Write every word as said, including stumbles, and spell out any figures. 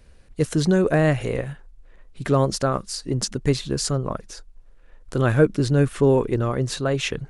If there's no air here, he glanced out into the pitiless sunlight, then I hope there's no flaw in our insulation.